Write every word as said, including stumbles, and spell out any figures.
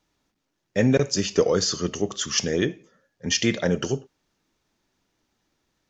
Ändert sich der äußere Druck zu schnell, entsteht eine Druckdifferenz.